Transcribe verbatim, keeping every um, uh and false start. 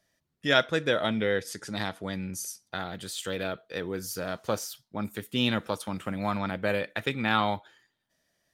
Yeah, I played there under six and a half wins, uh, just straight up. It was uh, plus one fifteen or plus one twenty-one when I bet it. I think now